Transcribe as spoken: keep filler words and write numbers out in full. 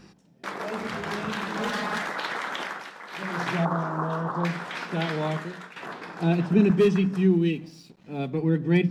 Thank you for being here. Scott Walker. Uh, it's been a busy few weeks, uh, but we're grateful.